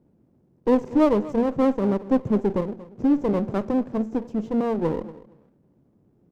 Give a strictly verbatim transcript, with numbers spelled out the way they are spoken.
If you're a Singapore's elected president, here's an important constitutional rule.